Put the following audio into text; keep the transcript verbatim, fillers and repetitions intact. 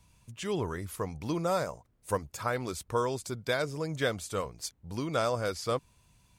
Jewelry from Blue Nile. From timeless pearls to dazzling gemstones, Blue Nile has some